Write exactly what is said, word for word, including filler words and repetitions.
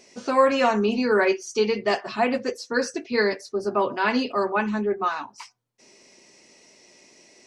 Authority on Meteorites stated that the height of its first appearance was about ninety or one hundred miles.